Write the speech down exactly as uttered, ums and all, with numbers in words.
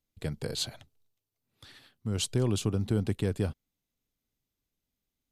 liikenteeseen. Myös teollisuuden työntekijät ja